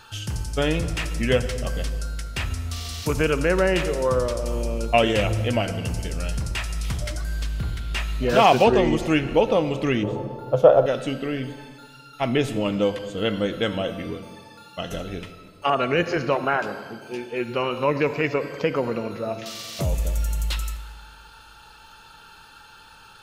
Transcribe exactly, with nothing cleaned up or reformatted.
Thing? You there? Okay. Was it a mid-range or uh oh yeah, it might have been a mid-range. Yeah, no, both of them was three. Both of them was threes. That's right. I got two threes. I missed one though, so that might that might be what I gotta hit. Oh, the misses don't matter. It, it, it don't, as long as your takeover don't drop. Oh, okay.